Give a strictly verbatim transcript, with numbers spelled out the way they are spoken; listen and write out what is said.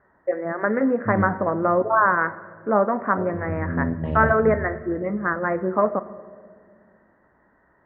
เดี๋ยวนี้มันไม่มีใครมาสอนเราว่าเราต้องทำยังไงอะค่ะตอนเราเรียนหนังสือในมหาลัยคือเขาสอน